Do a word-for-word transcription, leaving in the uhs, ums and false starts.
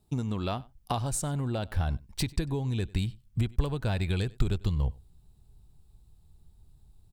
നിന്നുള്ള അഹസാനുള്ള ഖാൻ ചിറ്റഗോങ്ങിലെത്തി വിപ്ലവകാരികളെ തുരത്തുന്നു.